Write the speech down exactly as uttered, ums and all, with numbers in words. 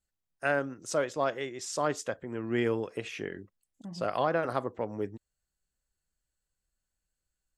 Um, so it's like it's sidestepping the real issue. Mm-hmm. So I don't have a problem with